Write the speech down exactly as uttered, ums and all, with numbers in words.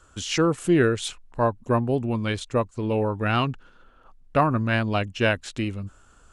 "It's sure fierce," Park grumbled when they struck the lower ground. "Darn a man like Jack Stephen."